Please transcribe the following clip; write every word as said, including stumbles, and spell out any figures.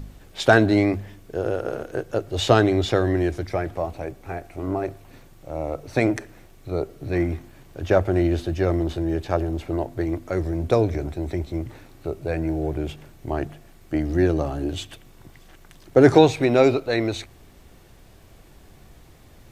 standing uh, at the signing ceremony of the Tripartite Pact, one might uh, think that the Japanese, the Germans, and the Italians were not being overindulgent in thinking that their new orders might be realized. But of course we know that they mis-